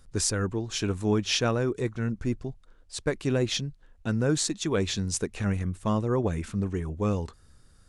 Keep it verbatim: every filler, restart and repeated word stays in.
The cerebral should avoid shallow, ignorant people, speculation, and those situations that carry him farther away from the real world.